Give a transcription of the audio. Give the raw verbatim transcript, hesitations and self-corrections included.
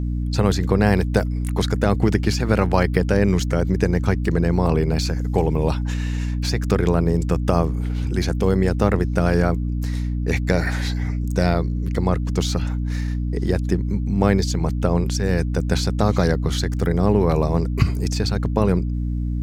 sanoisinko näin, että koska tämä on kuitenkin sen verran vaikeaa ennustaa, että miten ne kaikki menee maaliin näissä kolmella sektorilla, niin tota, lisätoimia tarvitaan ja ehkä tämä, mikä Markku tuossa jätti mainitsematta, on se, että tässä taakanjakosektorin alueella on itse asiassa aika paljon